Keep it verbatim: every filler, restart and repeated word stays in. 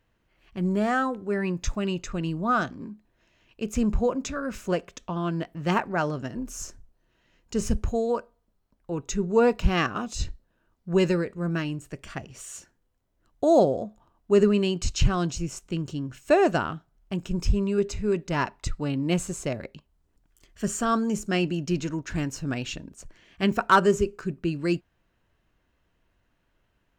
And now we're in twenty twenty-one, it's important to reflect on that relevance to support or to work out whether it remains the case, or whether we need to challenge this thinking further and continue to adapt where necessary. For some, this may be digital transformations, and for others, it could be re-